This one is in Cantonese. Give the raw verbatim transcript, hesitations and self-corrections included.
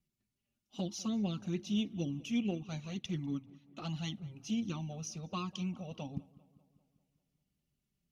學生話佢知黃珠路係喺屯門，但係唔知有冇小巴經嗰度。